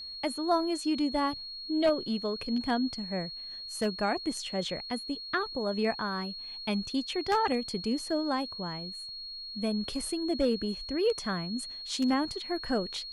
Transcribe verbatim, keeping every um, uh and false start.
As long as you do that, no evil can come to her. So guard this treasure as the apple of your eye, and teach your daughter to do so likewise." Then, kissing the baby three times, she mounted her coach